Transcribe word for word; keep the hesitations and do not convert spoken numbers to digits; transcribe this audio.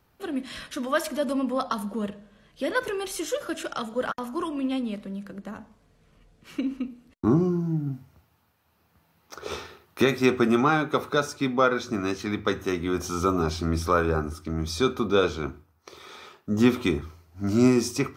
чтобы у вас всегда дома было Авгор. Я, например, сижу и хочу Авгор, а Авгора у меня нету никогда. Как я понимаю, кавказские барышни начали подтягиваться за нашими славянскими. Все туда же. Девки, не с тех